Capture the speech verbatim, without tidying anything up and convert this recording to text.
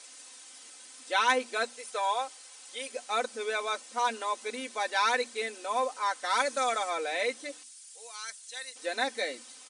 जाहि गति सँ गिग अर्थव्यवस्था नौकरी बाजार के नव आकार दऽ रहल अछि ओ आश्चर्यजनक अछि।